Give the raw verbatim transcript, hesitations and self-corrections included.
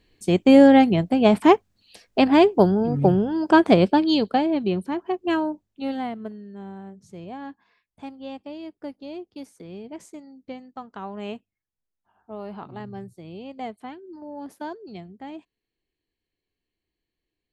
sẽ đưa ra những cái giải pháp. Em thấy cũng Ừ. cũng có thể có nhiều cái biện pháp khác nhau, như là mình ờ, sẽ ờ, tham gia cái cơ chế chia sẻ vaccine trên toàn cầu nè, rồi hoặc Ừ. là mình sẽ đàm phán mua sớm những cái